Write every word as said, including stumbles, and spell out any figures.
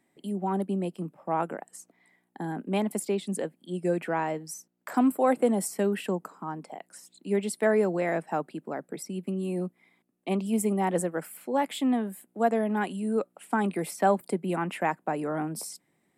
You want to be making progress. Um, manifestations of ego drives come forth in a social context. You're just very aware of how people are perceiving you and using that as a reflection of whether or not you find yourself to be on track by your own st-